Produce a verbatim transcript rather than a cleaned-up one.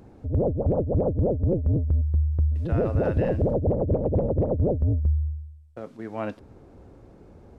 Dial that in. But we want it